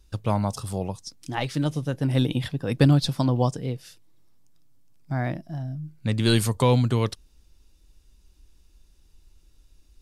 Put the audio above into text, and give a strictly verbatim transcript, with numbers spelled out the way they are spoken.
het plan had gevolgd? Nou, ik vind dat altijd een hele ingewikkeld. Ik ben nooit zo van de what if. Maar... Uh... Nee, die wil je voorkomen door het